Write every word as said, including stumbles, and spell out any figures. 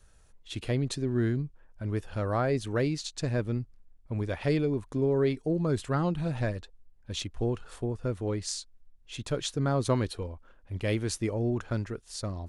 She came into the room, and with her eyes raised to heaven, and with a halo of glory almost round her head, as she poured forth her voice, she touched the mousometor and gave us the old hundredth psalm.